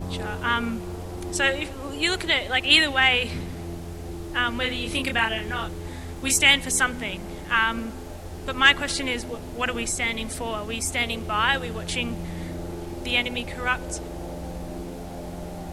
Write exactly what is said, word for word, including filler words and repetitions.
Sure. Um, so if you look at it, like either way, um, whether you think about it or not, we stand for something. Um, but my question is, what, what are we standing for? Are we standing by? Are we watching the enemy corrupt